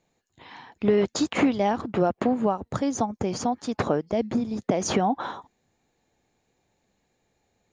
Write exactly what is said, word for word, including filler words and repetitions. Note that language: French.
Le titulaire doit pouvoir présenter son titre d'habilitation.